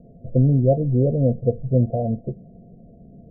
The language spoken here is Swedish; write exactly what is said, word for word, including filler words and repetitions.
Den nya regeringens representant